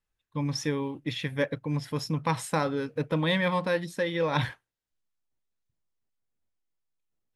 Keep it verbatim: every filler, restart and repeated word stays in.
Como se eu estiver, como se fosse no passado. É tamanha a minha vontade de sair de lá.